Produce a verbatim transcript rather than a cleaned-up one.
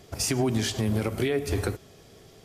Сегодняшнее мероприятие, как